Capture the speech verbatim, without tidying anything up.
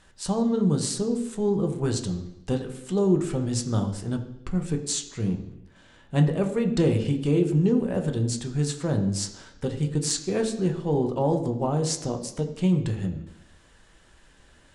Solomon was so full of wisdom that it flowed from his mouth in a perfect stream, and every day he gave new evidence to his friends that he could scarcely hold all the wise thoughts that came to him.